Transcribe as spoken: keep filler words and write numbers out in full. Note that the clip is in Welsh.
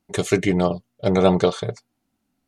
cyffredinol yn yr amgylchedd.